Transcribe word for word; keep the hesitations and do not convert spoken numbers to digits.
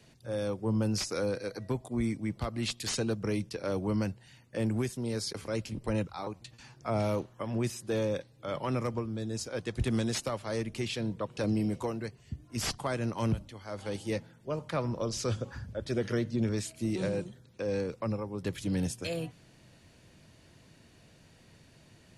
uh, women's uh, a book we, we published to celebrate uh, women. And with me, as you've rightly pointed out, uh, I'm with the uh, Honorable Minister, uh, Deputy Minister of Higher Education, Doctor Mimi Kondwe. It's quite an honor to have her here. Welcome also uh, to the great university, uh, uh, Honorable Deputy Minister. Uh,